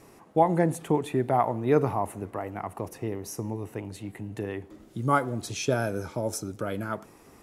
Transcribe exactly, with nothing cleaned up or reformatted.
What I'm going to talk to you about on the other half of the brain that I've got here is some other things you can do. You might want to share the halves of the brain out.